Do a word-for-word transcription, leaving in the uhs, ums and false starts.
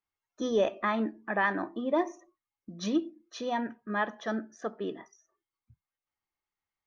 Kie ajn rano iras, ĝi ĉiam marĉon sopiras.